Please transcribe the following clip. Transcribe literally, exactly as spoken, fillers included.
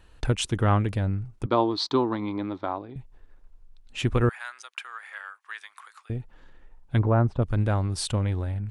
touched the ground again. The bell was still ringing in the valley. She put her hands up to her hair, breathing quickly, and glanced up and down the stony lane.